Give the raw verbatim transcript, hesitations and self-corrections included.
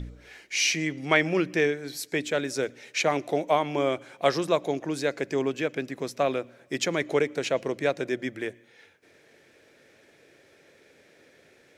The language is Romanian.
și mai multe specializări. Și am, am ajuns la concluzia că teologia penticostală e cea mai corectă și apropiată de Biblie.